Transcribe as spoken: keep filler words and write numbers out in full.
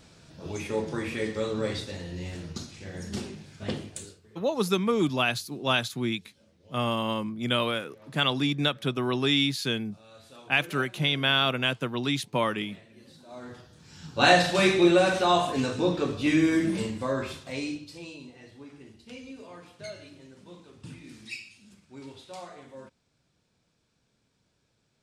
We sure appreciate Brother Ray standing in and sharing. Thank you. What was the mood last last week? Um, you know, uh, kind of leading up to the release and after it came out and at the release party. Last week we left off in the book of Jude in verse eighteen. As we continue our study in the book of Jude, we will start in verse